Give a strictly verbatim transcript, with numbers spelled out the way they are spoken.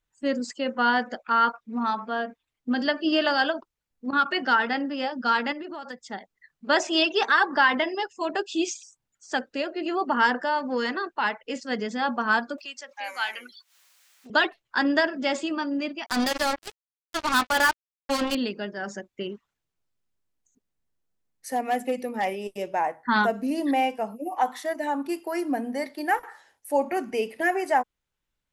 फिर उसके बाद आप वहां पर, मतलब कि ये लगा लो, वहां पे गार्डन भी है, गार्डन भी बहुत अच्छा है। बस ये कि आप गार्डन में फोटो खींच सकते हो क्योंकि वो बाहर का वो है ना पार्ट, इस वजह से आप बाहर तो खींच सकते हो गार्डन में। बट अंदर, जैसे ही मंदिर के अंदर जाओगे तो वहां पर आप फोन नहीं लेकर जा सकते। समझ गई तुम्हारी ये बात। हाँ। तभी मैं कहूँ अक्षरधाम की कोई मंदिर की ना फोटो देखना भी जा